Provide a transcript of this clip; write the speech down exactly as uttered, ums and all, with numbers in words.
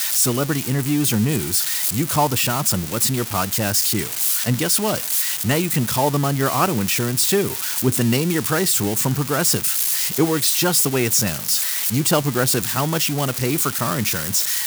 celebrity interviews, or news, you call the shots on what's in your podcast queue. And guess what? Now you can call them on your auto insurance too with the Name Your Price tool from Progressive. It works just the way it sounds. You tell Progressive how much you want to pay for car insurance,